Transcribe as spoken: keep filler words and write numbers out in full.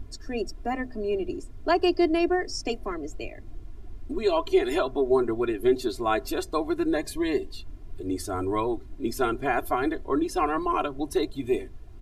creates better communities. Like a good neighbor, State Farm is there. We all can't help but wonder what adventures lie just over the next ridge. A Nissan Rogue, Nissan Pathfinder, or Nissan Armada will take you there.